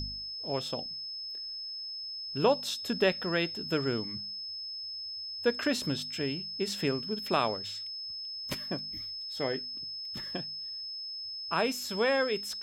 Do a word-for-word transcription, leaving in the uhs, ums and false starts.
or song. Lots to decorate the room. The Christmas tree is filled with flowers. Sorry. I swear it's